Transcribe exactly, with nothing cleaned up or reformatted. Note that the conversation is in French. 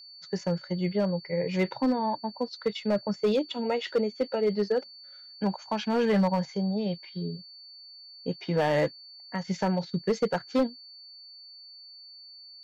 pense que ça me ferait du bien. Donc, euh, je vais prendre en, en compte ce que tu m'as conseillé. Chiang Mai, je connaissais pas les deux autres. Donc, franchement, je vais me renseigner et puis, et puis, bah, incessamment sous peu, c'est parti.